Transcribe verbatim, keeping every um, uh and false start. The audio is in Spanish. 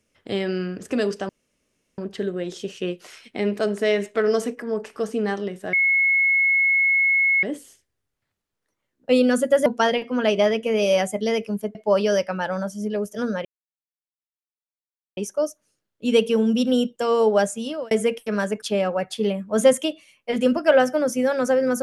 Em, es que me gusta mucho el güey, jeje. Entonces, pero no sé cómo qué cocinarle, ¿sabes? Oye, ¿no se te hace padre como la idea de que de hacerle de que un fete de pollo, de camarón, no sé si le gustan los mariscos, y de que un vinito o así, o es de que más de che, aguachile? O sea, es que el tiempo que lo has conocido no sabes más